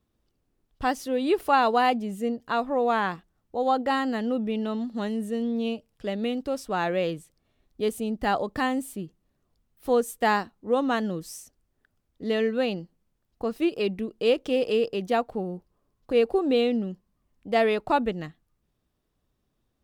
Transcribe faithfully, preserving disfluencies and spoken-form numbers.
Pastoryifo a wɔagye dzin ahorow a wɔwɔ Ghana no binom hɔn dzin nye Clemento Soares, Jacinta Okansi, Foster Romanos, Lil Wayne, Koffi Edu aka Ejakow, Kwaku Manu, Dare Kobena.